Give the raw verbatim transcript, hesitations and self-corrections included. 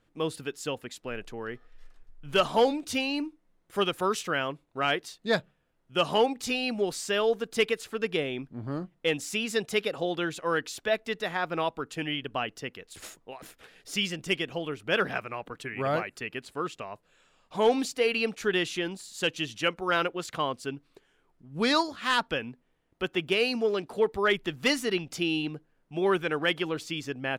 most of it's self-explanatory. The home team for the first round, right? Yeah. The home team will sell the tickets for the game, mm-hmm. and season ticket holders are expected to have an opportunity to buy tickets. Season ticket holders better have an opportunity right. to buy tickets, first off. Home stadium traditions, such as Jump Around at Wisconsin, will happen, but the game will incorporate the visiting team more than a regular season matchup.